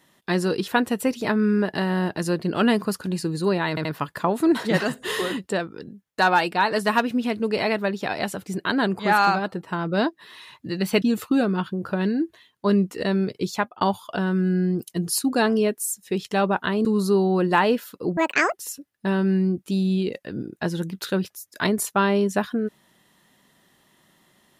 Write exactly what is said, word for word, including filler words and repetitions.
Also ich fand tatsächlich am, äh, also den Online-Kurs konnte ich sowieso ja einfach kaufen. Ja, das ist cool. Da, da war egal. Also da habe ich mich halt nur geärgert, weil ich ja erst auf diesen anderen Kurs ja. gewartet habe. Das hätte ich viel früher machen können. Und ähm, ich habe auch ähm, einen Zugang jetzt für, ich glaube, ein so Live-Workouts, ähm, die, also da gibt es, glaube ich, ein, zwei Sachen.